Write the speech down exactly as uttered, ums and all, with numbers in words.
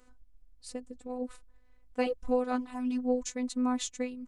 said the dwarf. They poured unholy water into my stream,